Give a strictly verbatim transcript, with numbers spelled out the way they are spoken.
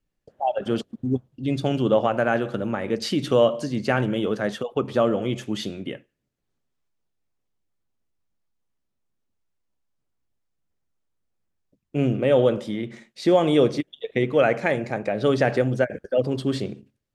大的就是如果资金充足的话，大家就可能买一个汽车，自己家里面有一台车会比较容易出行一点。嗯，没有问题。希望你有机会也可以过来看一看，感受一下柬埔寨的交通出行。